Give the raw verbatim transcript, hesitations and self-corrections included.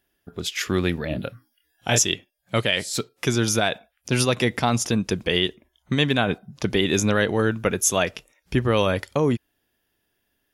was truly random. I see. Okay. Because so, there's that, there's like a constant debate. Maybe not a debate isn't the right word, but it's like, people are like, oh,